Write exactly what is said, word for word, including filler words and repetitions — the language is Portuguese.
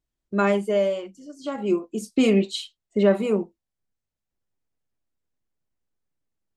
Mas é, não sei se você já viu, Spirit, você já viu?